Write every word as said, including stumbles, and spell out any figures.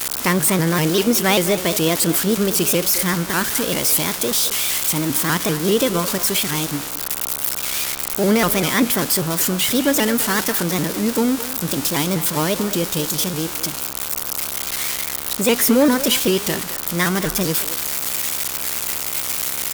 Dank seiner neuen Lebensweise, bei der er zum Frieden mit sich selbst kam, brachte er es fertig, seinem Vater jede Woche zu schreiben. Ohne auf eine Antwort zu hoffen, schrieb er seinem Vater von seiner Übung und den kleinen Freuden, die er täglich erlebte. Sechs Monate später nahm er das Telefon